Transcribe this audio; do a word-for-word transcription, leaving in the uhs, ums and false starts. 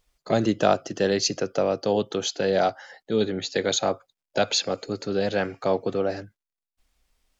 Kandidaatidele esitatavate ootuste ja nõudmistega saab täpsemalt tutvuda R M K kodulehel.